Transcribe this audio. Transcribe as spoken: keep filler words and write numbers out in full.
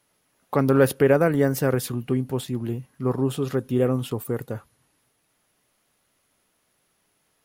Cuando la esperada alianza resultó imposible, los rusos retiraron su oferta.